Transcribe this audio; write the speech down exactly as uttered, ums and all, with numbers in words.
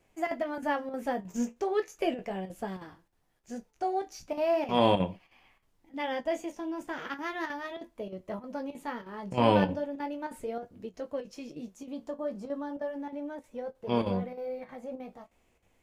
さ、でもさ、もうさ、ずっと落ちてるからさ、ずっと落ちて、うん。だから私、そのさ、上がる上がるって言って、本当にさ、あじゅうまんドルなりますよ、ビットコイン 1, いちビットコインじゅうまんドルなりますよって言われ始めた